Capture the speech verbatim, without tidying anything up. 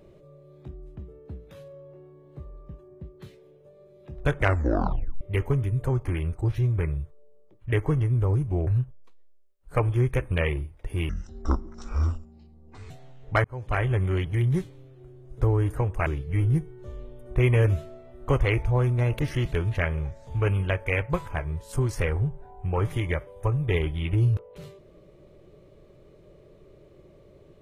Tất cả đều có những câu chuyện của riêng mình, đều có những nỗi buồn. Không dưới cách này thì bạn không phải là người duy nhất, tôi không phải người duy nhất. Thế nên có thể thôi ngay cái suy tưởng rằng mình là kẻ bất hạnh xui xẻo mỗi khi gặp vấn đề gì đi.